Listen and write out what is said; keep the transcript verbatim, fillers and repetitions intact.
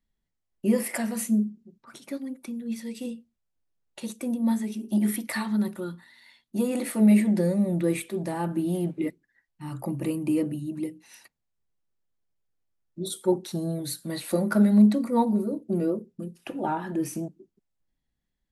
E eu ficava assim, por que que eu não entendo isso aqui? O que é que tem de mais aqui? E eu ficava naquela. E aí ele foi me ajudando a estudar a Bíblia, a compreender a Bíblia, uns pouquinhos, mas foi um caminho muito longo, viu? O meu, muito árduo, assim.